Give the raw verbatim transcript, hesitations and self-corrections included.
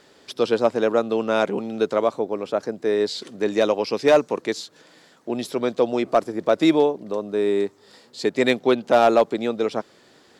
Esto se está celebrando una reunión de trabajo con los agentes del diálogo social porque es un instrumento muy participativo donde se tiene en cuenta la opinión de los agentes.